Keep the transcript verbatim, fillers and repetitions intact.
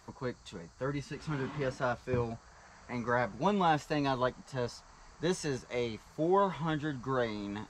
real quick to a thirty-six hundred P S I fill and grab one last thing I'd like to test. This is a four hundred grain